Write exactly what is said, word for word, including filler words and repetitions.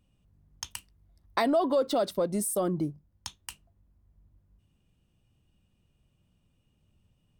I no go church for dis Sunday.